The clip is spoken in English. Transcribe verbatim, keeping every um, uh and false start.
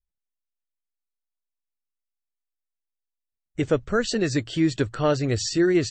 If a person is accused of causing a serious,